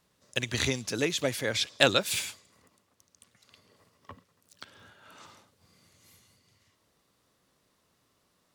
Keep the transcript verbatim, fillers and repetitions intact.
En ik begin te lezen bij vers elf.